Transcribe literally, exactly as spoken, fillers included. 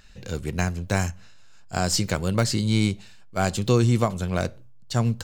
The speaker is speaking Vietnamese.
ở Việt Nam chúng ta. À, xin cảm ơn bác sĩ Nhi, và chúng tôi hy vọng rằng là trong